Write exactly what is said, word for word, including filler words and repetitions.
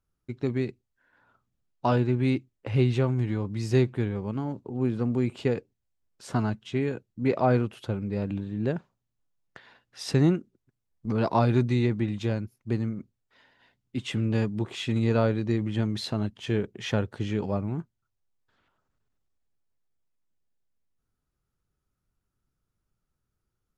Kesinlikle bir ayrı bir heyecan veriyor, bir zevk veriyor bana. O yüzden bu iki sanatçıyı bir ayrı tutarım diğerleriyle. Senin böyle ayrı diyebileceğin, benim içimde bu kişinin yeri ayrı diyebileceğin bir sanatçı, şarkıcı var mı?